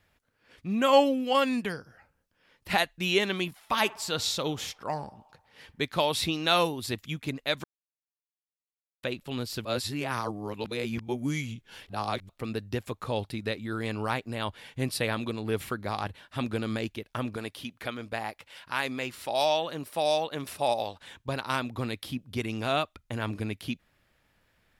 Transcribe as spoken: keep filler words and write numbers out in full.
No wonder that the enemy fights us so strong, because he knows if you can ever faithfulness of us from the difficulty that you're in right now and say, I'm going to live for God. I'm going to make it. I'm going to keep coming back. I may fall and fall and fall, but I'm going to keep getting up, and I'm going to keep